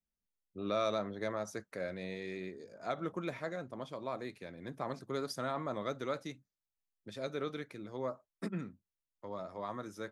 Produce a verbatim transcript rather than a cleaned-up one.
لا لا، مش جاي مع سكه يعني. قبل كل حاجه انت ما شاء الله عليك، يعني ان انت عملت كل ده في ثانويه عامه، انا لغايه دلوقتي مش قادر ادرك اللي هو هو هو عمل ازاي